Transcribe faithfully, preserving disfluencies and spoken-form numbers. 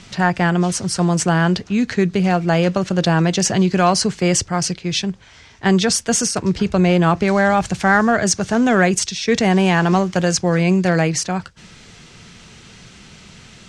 attack animals on someone's land, you could be held liable for the damages, and you could also face prosecution. And just this is something people may not be aware of. The farmer is within their rights to shoot any animal that is worrying their livestock.